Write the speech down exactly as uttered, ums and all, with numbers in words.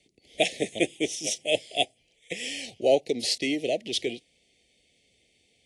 So, welcome, Steve, and I'm just going to